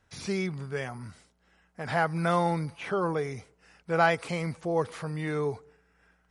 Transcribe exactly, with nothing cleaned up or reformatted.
received them and have known surely that I came forth from you,